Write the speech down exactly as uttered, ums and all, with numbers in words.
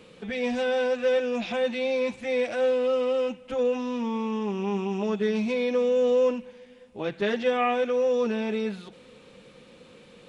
بهذا الحديث أنتم مدهنون وتجعلون رزقا